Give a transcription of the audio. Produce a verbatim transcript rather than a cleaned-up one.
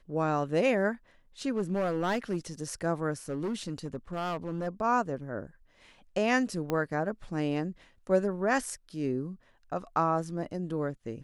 While there, she was more likely to discover a solution to the problem that bothered her and to work out a plan for the rescue of Ozma and Dorothy.